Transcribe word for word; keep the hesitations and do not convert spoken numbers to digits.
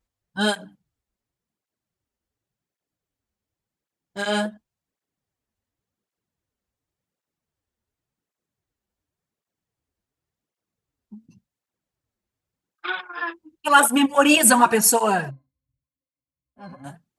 Hã. Hã. Ah, elas memorizam a pessoa. Aham.